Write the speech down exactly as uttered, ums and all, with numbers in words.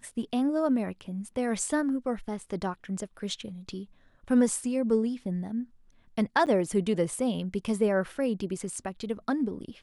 Amongst the Anglo-Americans, there are some who profess the doctrines of Christianity from a sincere belief in them, and others who do the same because they are afraid to be suspected of unbelief.